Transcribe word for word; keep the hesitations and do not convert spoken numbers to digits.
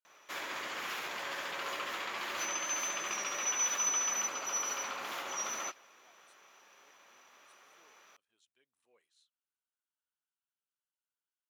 Full of his big voice.